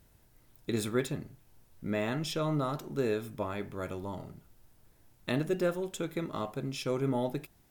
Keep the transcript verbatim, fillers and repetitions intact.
It is written, Man shall not live by bread alone. And the devil took him up and showed him all the